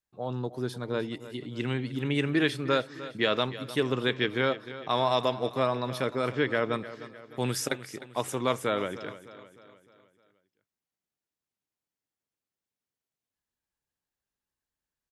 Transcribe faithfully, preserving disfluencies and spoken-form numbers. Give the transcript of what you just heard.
on dokuz yaşına kadar yirmi yirmi bir yaşında bir adam iki yıldır rap yapıyor ama adam o kadar anlamlı şarkılar yapıyor ki harbiden konuşsak asırlar sürer belki.